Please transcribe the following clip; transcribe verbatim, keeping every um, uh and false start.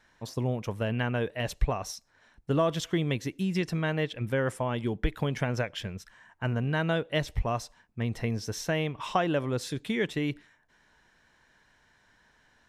announced the launch of their Nano S Plus. The larger screen makes it easier to manage and verify your Bitcoin transactions, and the Nano S Plus maintains the same high level of security